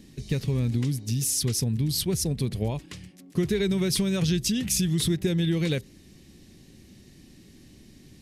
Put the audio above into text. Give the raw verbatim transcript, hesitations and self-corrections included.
quatre-vingt-douze dix soixante-douze soixante-trois. Côté rénovation énergétique, si vous souhaitez améliorer la